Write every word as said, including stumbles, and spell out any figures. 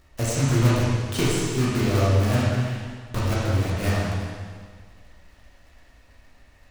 I simply want to kiss with the old man.